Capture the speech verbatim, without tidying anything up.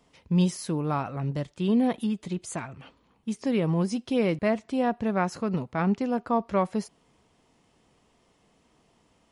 Mi su La Lambertina i Tri psalma. Istorija muzike je Pertija prevashodno upamtila kao profesor